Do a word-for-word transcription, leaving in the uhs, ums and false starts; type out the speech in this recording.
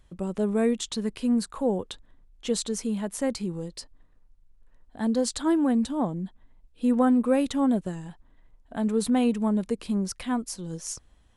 Brother rode to the king's court, just as he had said he would. And as time went on, he won great honour there, and was made one of the king's counsellors.